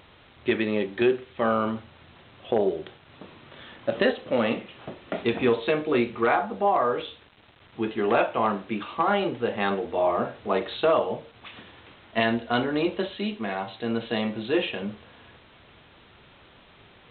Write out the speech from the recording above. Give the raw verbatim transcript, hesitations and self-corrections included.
giving it a good firm hold. At this point, if you'll simply grab the bars with your left arm behind the handlebar, like so, and underneath the seat mast in the same position,